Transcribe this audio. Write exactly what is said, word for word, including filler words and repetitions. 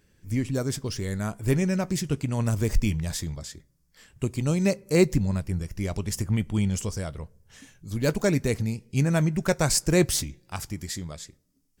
δύο χιλιάδες είκοσι ένα δεν είναι να πείσει το κοινό να δεχτεί μια σύμβαση. Το κοινό είναι έτοιμο να την δεχτεί από τη στιγμή που είναι στο θέατρο. Δουλειά του καλλιτέχνη είναι να μην του καταστρέψει αυτή τη σύμβαση.